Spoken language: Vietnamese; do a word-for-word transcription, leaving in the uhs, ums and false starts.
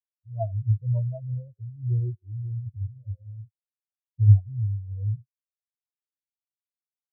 Rồi thì cái môn đó nó cũng vui, tự nhiên nó cũng phù hợp với nhiều người.